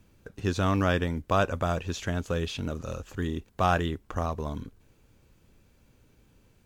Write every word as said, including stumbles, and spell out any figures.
his own writing, but about his translation of the three-body problem.